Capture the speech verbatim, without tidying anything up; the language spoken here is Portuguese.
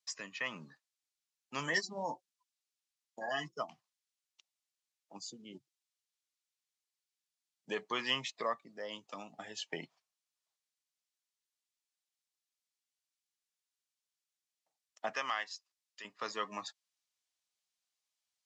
bastante ainda. No mesmo... É, então. Consegui. Depois a gente troca ideia, então, a respeito. Até mais. Tem que fazer algumas